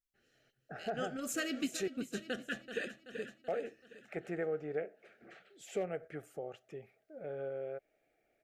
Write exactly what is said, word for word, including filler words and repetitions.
No, non sarebbe sì. Poi che ti devo dire, sono i più forti. Eh,